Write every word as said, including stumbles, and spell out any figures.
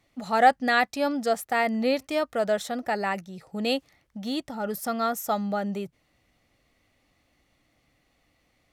भरतनाट्यम जस्ता नृत्य प्रदर्शनका लागि हुने गीतहरूसँग सम्बन्धित।